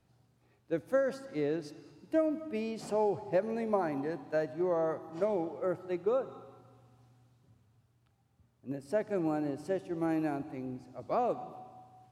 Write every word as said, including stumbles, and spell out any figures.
The first is, don't be so heavenly minded that you are no earthly good. And the second one is, set your mind on things above,